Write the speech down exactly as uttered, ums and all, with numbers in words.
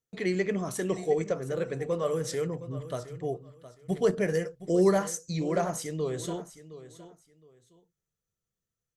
increíble que nos hacen los hobbies también de repente cuando algo en serio nos gusta, tipo, vos podés perder horas y horas haciendo eso